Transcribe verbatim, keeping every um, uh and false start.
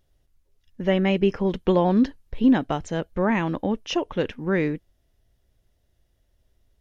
They may be called blonde, peanut butter, brown, or chocolate roux.